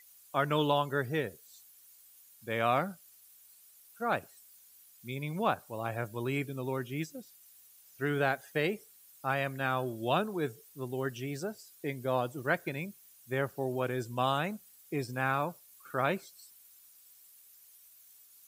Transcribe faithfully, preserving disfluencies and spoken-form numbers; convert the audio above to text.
are no longer his. They are Christ. Meaning what? Well, I have believed in the Lord Jesus. Through that faith, I am now one with the Lord Jesus in God's reckoning. Therefore, what is mine is now Christ's.